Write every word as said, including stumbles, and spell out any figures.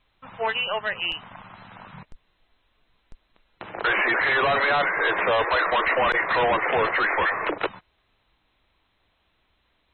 forty over eight. Chief, can you log me on? It's uh, Mike one twenty, Pro one four three four.